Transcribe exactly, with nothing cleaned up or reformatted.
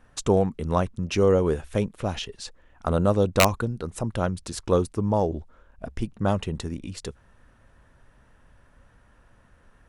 Storm enlightened Jura with faint flashes, and another darkened and sometimes disclosed the Mole, a peaked mountain to the east of